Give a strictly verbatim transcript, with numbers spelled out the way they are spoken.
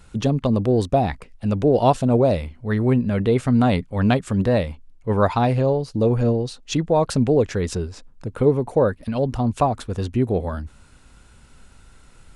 He jumped on the bull's back, and the bull off and away, where you wouldn't know day from night or night from day. Over high hills, low hills, sheep walks and bullock traces, the Cove of Cork, and old Tom Fox with his bugle horn.